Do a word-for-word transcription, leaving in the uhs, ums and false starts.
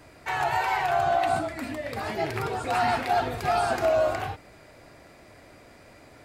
É isso aí, gente.